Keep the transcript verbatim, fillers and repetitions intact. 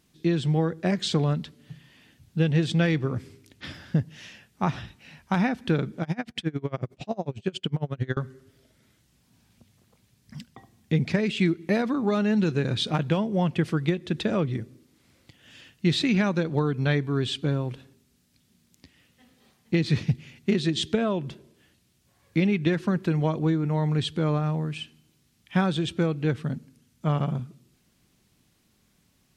is more excellent than his neighbor. I, I have to, I have to uh, pause just a moment here. In case you ever run into this, I don't want to forget to tell you. You see how that word neighbor is spelled? Is, is it spelled any different than what we would normally spell ours? How is it spelled different? Uh,